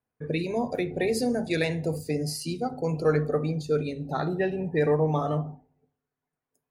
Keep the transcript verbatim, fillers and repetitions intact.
I riprese una violenta offensiva contro le province orientali dell'Impero romano.